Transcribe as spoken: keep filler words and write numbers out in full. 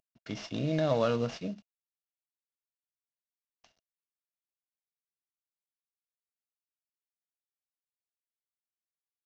piscina o algo así.